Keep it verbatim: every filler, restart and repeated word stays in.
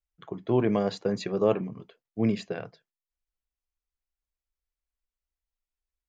Kultuurimajas tantsivad armunud, unistajad.